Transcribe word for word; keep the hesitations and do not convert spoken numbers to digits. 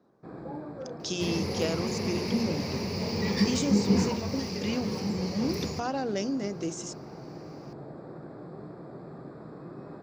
que, que era o espírito mudo. E Jesus, ele cumpriu muito para além, né, desses